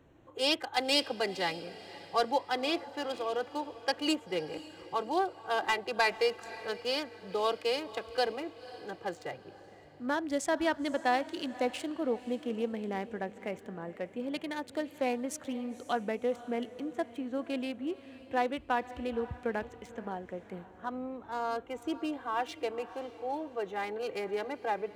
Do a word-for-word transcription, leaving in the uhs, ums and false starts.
एक अनेक बन जाएँगे और वो अनेक फिर उस औरत को तकलीफ देंगे और वो अ, एंटीबायोटिक्स के दौर के चक्कर में न फँस जाएगी। मैम जैसा अभी आपने बताया कि इन्फेक्शन को रोकने के लिए महिलाएं प्रोडक्ट्स का इस्तेमाल करती हैं, लेकिन आजकल फेयरनेस क्रीम्स और बेटर स्मेल इन सब चीज़ों के लिए भी प्राइवेट पार्ट्स के लिए लोग प्रोडक्ट्स इस्तेमाल करते हैं। हम अ, किसी भी हार्श केमिकल को वजाइनल एरिया में प्राइवेट